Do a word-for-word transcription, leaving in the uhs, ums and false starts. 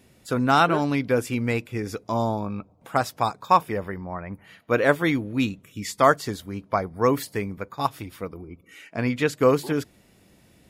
So not only does he make his own press pot coffee every morning, but every week he starts his week by roasting the coffee for the week. And he just goes to his